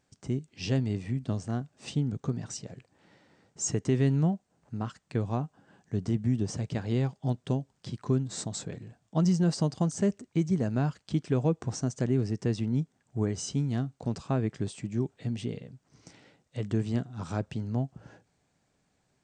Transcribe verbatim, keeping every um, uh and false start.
jamais vu dans un film commercial. Cet événement marquera le début de sa carrière en tant qu'icône sensuelle. En dix-neuf cent trente-sept, Hedy Lamarr quitte l'Europe pour s'installer aux États-Unis où elle signe un contrat avec le studio M G M. Elle devient rapidement